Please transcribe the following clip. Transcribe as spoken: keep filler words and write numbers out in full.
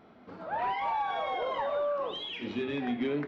Is it any good?